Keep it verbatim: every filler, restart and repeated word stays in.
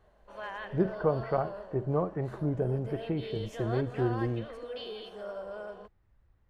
This contract did not include an invitation to Major League.